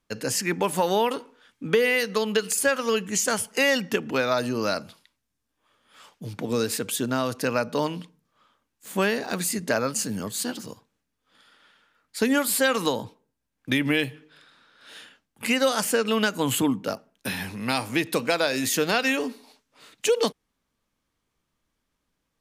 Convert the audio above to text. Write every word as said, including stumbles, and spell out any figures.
Así que por favor, ve donde el cerdo y quizás él te pueda ayudar. Un poco decepcionado este ratón fue a visitar al señor cerdo. Señor cerdo, dime, quiero hacerle una consulta. ¿Me has visto cara de diccionario? Yo no